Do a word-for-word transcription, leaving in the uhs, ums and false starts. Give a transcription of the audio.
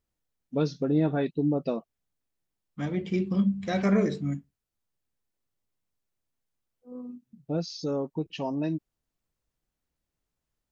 बस बढ़िया भाई, तुम बताओ। मैं भी ठीक हूँ। क्या कर रहे हो इसमें? बस अ, कुछ ऑनलाइन